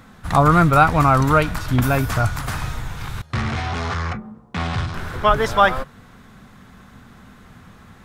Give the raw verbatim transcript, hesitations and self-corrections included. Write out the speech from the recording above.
I'll remember that when I rate you later. Right, this way.